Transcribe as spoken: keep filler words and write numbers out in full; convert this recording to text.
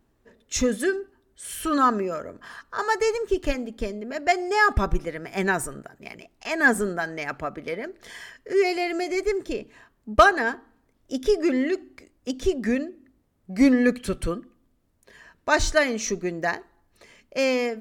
çözüm sunamıyorum. Ama dedim ki kendi kendime ben ne yapabilirim en azından? Yani en azından ne yapabilirim? Üyelerime dedim ki bana iki günlük iki gün günlük tutun. Başlayın şu günden. Ee,